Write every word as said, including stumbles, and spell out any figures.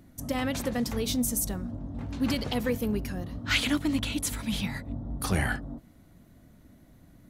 Damaged the ventilation system. We did everything we could. I can open the gates from here. Claire.